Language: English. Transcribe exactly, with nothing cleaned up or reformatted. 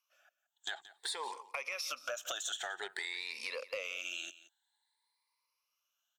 Yeah. So I guess the best place to start would be, you know, a